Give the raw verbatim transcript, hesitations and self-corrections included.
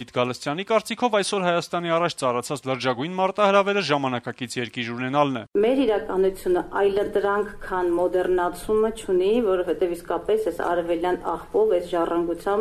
Գալստյանի կարծիքով այսօր Հայաստանի առաջ ծառացած լրջագույն մարտահրավերը ժամանակակից երկիր ունենալն է։ Մեր իրականությունը այլընտրանք քան մոդեռնացումը չունի, որովհետև իսկապես այս արևելյան աղբով, այս ժառանգությամբ